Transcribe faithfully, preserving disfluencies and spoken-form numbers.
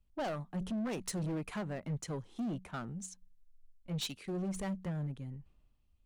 Well, I can wait till you recover until he comes. And she coolly sat down again.